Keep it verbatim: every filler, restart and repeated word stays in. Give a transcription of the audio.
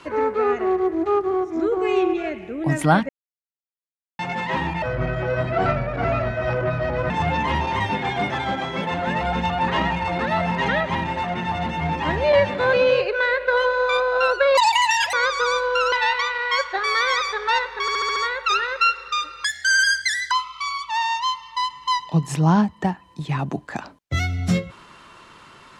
Он зла? Od zlata jabuka.